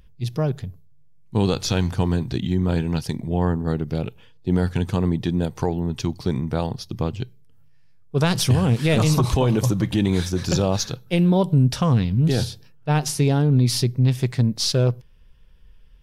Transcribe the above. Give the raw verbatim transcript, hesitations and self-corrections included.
is broken. Well, that same comment that you made, and I think Warren wrote about it, the American economy didn't have a problem until Clinton balanced the budget. Well, that's right. Yeah, that's in, the point of the beginning of the disaster. In modern times, yeah. that's the only significant surplus